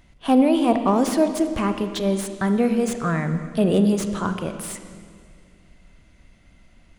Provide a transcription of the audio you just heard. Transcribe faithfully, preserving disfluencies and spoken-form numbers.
Henry had all sorts of packages under his arm and in his pockets.